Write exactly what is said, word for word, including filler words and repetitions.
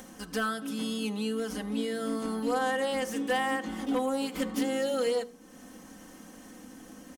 The donkey and you as a mule. What is it that we could do if